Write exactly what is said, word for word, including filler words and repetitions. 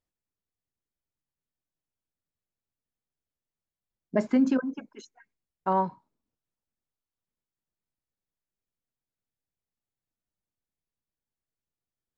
بس انتي وانتي بتشتغلي. اه.